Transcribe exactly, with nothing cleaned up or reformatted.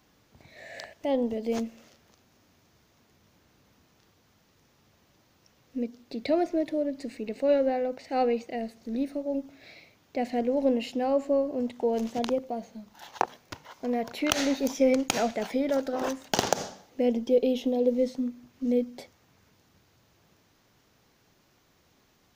Werden wir sehen. Mit die Thomas-Methode zu viele Feuerwehrloks habe ich erste Lieferung. Der verlorene Schnaufer und Gordon verliert Wasser. Und natürlich ist hier hinten auch der Fehler drauf. Werdet ihr eh schon alle wissen. Mit